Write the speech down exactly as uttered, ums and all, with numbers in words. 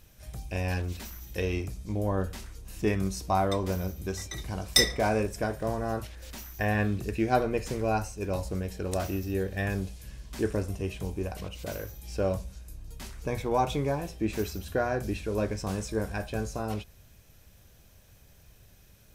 and a more thin spiral than a, this kind of thick guy that it's got going on. And if you have a mixing glass, it also makes it a lot easier, and your presentation will be that much better. So thanks for watching, guys. Be sure to subscribe. Be sure to like us on Instagram at Gents Lounge.